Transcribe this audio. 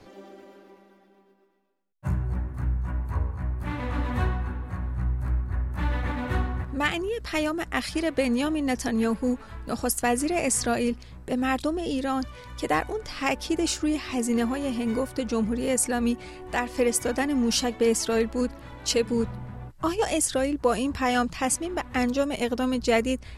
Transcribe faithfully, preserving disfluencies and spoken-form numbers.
معنی پیام اخیر بنیامین نتانیاهو نخست وزیر اسرائیل به مردم ایران که در اون تأکیدش روی هزینه‌های هنگفت جمهوری اسلامی در فرستادن موشک به اسرائیل بود چه بود؟ آیا اسرائیل با این پیام تصمیم به انجام اقدام جدید